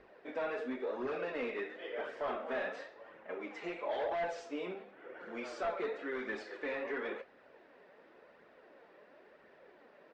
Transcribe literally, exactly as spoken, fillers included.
What we've done is we've eliminated the front vent, and we take all that steam, we suck it through this fan-driven